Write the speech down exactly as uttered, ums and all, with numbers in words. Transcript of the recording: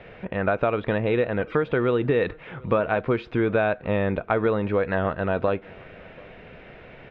and I thought I was going to hate it, and at first I really did, but I pushed through that, and I really enjoy it now, and I'd like